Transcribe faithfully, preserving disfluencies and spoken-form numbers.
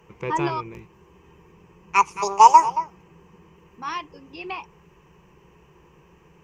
पहचाना नहीं। आप सिंगल हो? मार दूंगी मैं।